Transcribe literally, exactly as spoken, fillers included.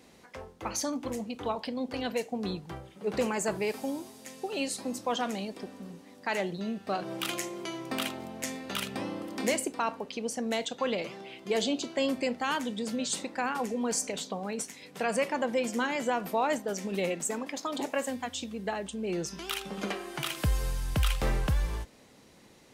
passando por um ritual que não tem a ver comigo. Eu tenho mais a ver com, com isso, com despojamento, com cara limpa. Nesse papo aqui você mete a colher. E a gente tem tentado desmistificar algumas questões, trazer cada vez mais a voz das mulheres. É uma questão de representatividade mesmo.